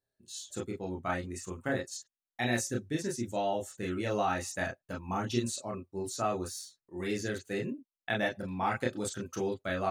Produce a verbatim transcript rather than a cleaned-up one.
So people were buying these phone credits. And as the business evolved, they realized that the margins on Pulsa was razor thin and that the market was controlled by a lot